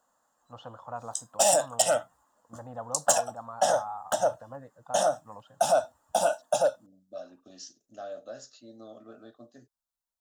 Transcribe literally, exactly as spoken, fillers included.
no sé, mejorar la situación, o venir a Europa o ir a, a, a Norteamérica, no lo sé. Vale, pues la verdad es que no lo, lo he contemplado.